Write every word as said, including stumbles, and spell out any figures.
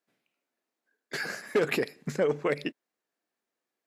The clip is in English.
Okay, no way.